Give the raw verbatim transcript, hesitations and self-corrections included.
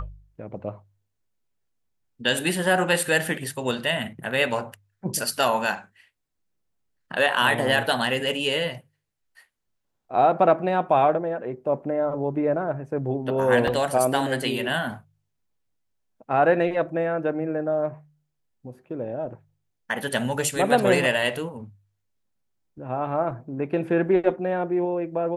क्या पता। दस बीस हजार रुपए स्क्वायर फीट किसको बोलते हैं, अबे बहुत सस्ता होगा। अबे आठ हजार हाँ। तो हमारे इधर ही है। आ, पर अपने यहाँ पहाड़ में यार, एक तो अपने यहाँ वो भी है ना, ऐसे भू तो पहाड़ में तो वो और सस्ता कानून होना है कि। चाहिए ना। अरे नहीं, अपने यहाँ जमीन लेना मुश्किल है यार। अरे तो जम्मू कश्मीर में मतलब थोड़ी रह मेरे, रहा है तू। हाँ हाँ, लेकिन फिर भी अपने यहाँ भी वो एक बार वो